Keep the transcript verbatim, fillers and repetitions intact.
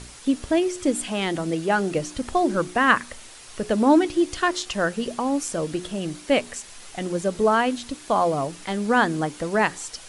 He placed his hand on the youngest to pull her back, but the moment he touched her he also became fixed, and was obliged to follow and run like the rest.